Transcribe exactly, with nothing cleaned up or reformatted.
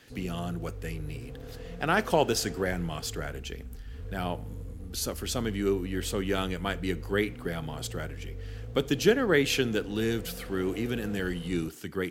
beyond what they need. And I call this a grandma strategy. Now, so for some of you, you're so young, it might be a great grandma strategy. But the generation that lived through, even in their youth, the great